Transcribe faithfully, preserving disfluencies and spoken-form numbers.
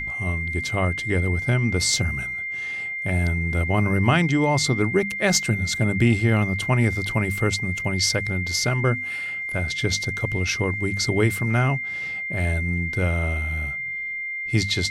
on guitar together with him, The Sermon. And I want to remind you also that Rick Estrin is going to be here on the twentieth, the twenty-first, and the twenty-second of December. That's just a couple of short weeks away from now. And uh, he's just